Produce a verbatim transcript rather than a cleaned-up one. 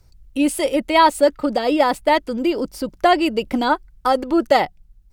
इस इतिहासक खुदाई आस्तै तुं'दी उत्सुकता गी दिक्खना अद्भुत ऐ!